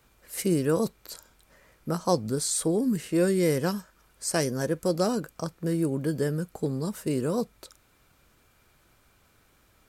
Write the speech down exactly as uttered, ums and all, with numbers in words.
fire åtte. Vi hadde så mye å gjøre senere på dag at vi gjorde det vi kunne fire åtte.